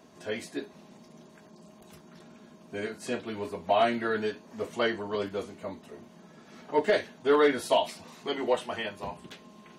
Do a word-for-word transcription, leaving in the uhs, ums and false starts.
taste it. That it simply was a binder and it, the flavor really doesn't come through. Okay, they're ready to sauce. Let me wash my hands off.